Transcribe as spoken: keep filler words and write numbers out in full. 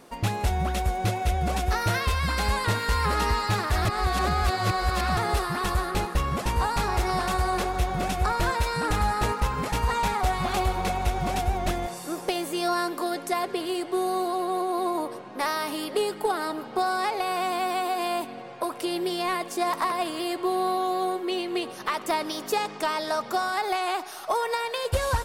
Mpenzi wangu tabibu, naahidi kwa mpole, ukiniacha aibu mimi atanicheka lokole. Unanijua